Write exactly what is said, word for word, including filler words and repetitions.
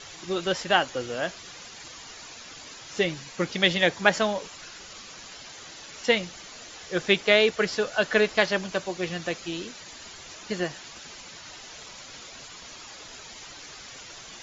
do, da cidade, estás a ver? Sim, porque imagina, começam... Sim, eu fiquei, por isso acredito que haja muita pouca gente aqui. Quer dizer...